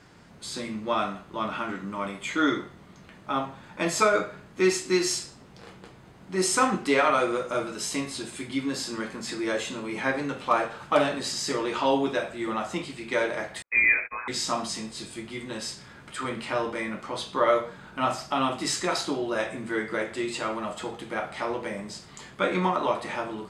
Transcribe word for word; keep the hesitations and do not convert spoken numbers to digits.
scene one, line one hundred ninety true. Um, and so there's, there's, there's some doubt over, over the sense of forgiveness and reconciliation that we have in the play. I don't necessarily hold with that view, and I think if you go to Act two, there is some sense of forgiveness between Caliban and Prospero, and I've, and I've discussed all that in very great detail when I've talked about Calibans, but you might like to have a look